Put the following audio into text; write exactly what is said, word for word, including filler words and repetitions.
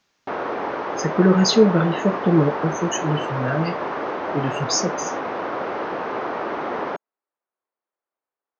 Sa coloration varie fortement en fonction de son âge et de son sexe.